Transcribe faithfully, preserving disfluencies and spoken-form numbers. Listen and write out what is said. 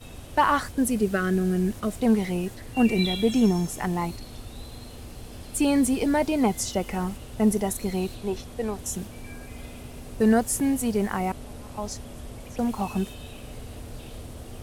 Beachten Sie die Warnungen auf dem Gerät und in der Bedienungsanleitung. Ziehen Sie immer den Netzstecker, wenn Sie das Gerät nicht benutzen. Benutzen Sie den Eierkocher ausschließlich zum Kochen.